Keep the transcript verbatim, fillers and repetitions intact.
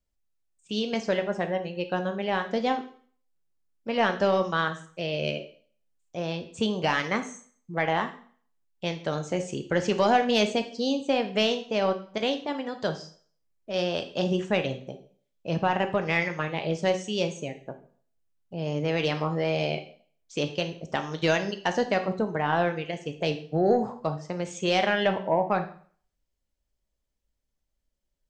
Sí, me suele pasar también que cuando me levanto ya me levanto más eh, eh, sin ganas, ¿verdad? Entonces sí, pero si vos dormís quince, veinte o treinta minutos, eh, es diferente. Es para reponer nomás, la- eso es, sí es cierto. Eh, deberíamos de, si es que estamos, yo en mi caso estoy acostumbrada a dormir la siesta y busco, se me cierran los ojos.